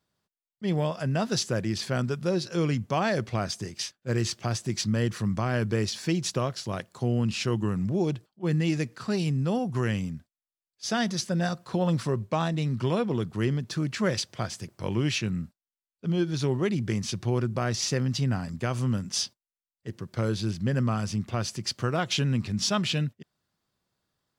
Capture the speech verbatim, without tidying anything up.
Meanwhile, another study has found that those early bioplastics, that is, plastics made from bio-based feedstocks like corn, sugar and wood, were neither clean nor green. Scientists are now calling for a binding global agreement to address plastic pollution. The move has already been supported by seventy-nine governments. It proposes minimising plastics production and consumption